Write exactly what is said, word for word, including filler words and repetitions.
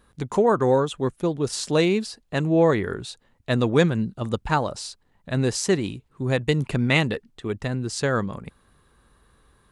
The corridors were filled with slaves and warriors and the women of the palace and the city who had been commanded to attend the ceremony.